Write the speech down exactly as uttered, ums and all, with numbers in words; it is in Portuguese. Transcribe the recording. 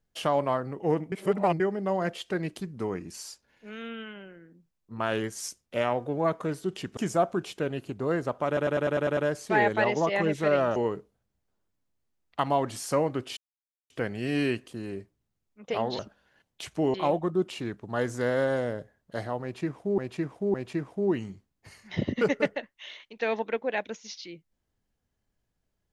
achar o nome. O filme não é Titanic dois. Hum. Mas é alguma coisa do tipo. Se quiser por Titanic dois, aparece Vai ele. Alguma coisa. A, a maldição do Titanic. Entendi. Algo, tipo, Entendi. algo do tipo. Mas é, é realmente ruim. Realmente ruim. Realmente ruim. Então eu vou procurar pra assistir.